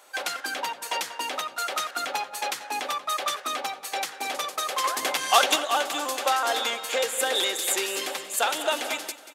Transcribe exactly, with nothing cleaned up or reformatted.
अर्जुन अजूबा लिखे सले सिंह संगम